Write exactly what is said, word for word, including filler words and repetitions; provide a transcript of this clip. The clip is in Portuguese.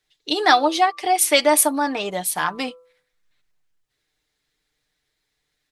E não já crescer dessa maneira, sabe?